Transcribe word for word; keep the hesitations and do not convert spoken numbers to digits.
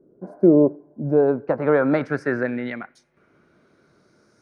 to the category of matrices and linear maps.